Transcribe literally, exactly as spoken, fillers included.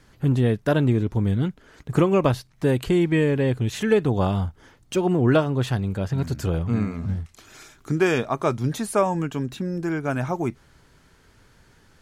현재 다른 리그들 보면은 그런 걸 봤을 때 케이비엘의 그 신뢰도가 조금은 올라간 것이 아닌가 생각도 음. 들어요. 음. 네. 근데 아까 눈치 싸움을 좀 팀들 간에 하고 있